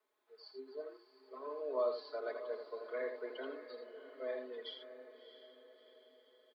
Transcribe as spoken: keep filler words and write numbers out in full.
This season, Long was selected for Great Britain in Premiership.